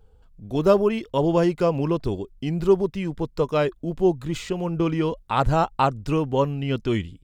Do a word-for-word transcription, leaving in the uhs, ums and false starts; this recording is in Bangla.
গোদাবরী অববাহিকা মূলত ইন্দ্রবতী উপত্যকায় উপ গ্রীষ্মমন্ডলীয় আধা আর্দ্র বন নিয়ে তৈরি।